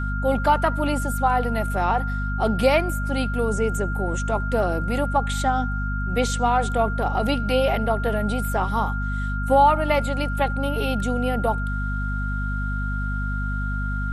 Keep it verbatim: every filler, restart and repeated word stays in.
Kolkata police has filed an F I R against three close aides of Ghosh, Doctor Virupaksha Biswas, Doctor Avik Dey and Doctor Ranjit Saha, for allegedly threatening a junior doctor.